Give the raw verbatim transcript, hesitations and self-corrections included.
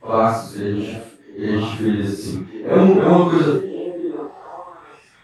Fácil, a gente, a gente fez assim. É, um, é uma coisa